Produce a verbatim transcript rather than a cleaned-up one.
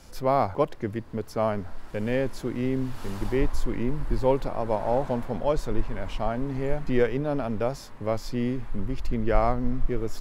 Zwar Gott gewidmet sein, der Nähe zu ihm, dem Gebet zu ihm, sie sollte aber auch von vom äußerlichen Erscheinen her die erinnern an das, was sie in wichtigen Jahren ihres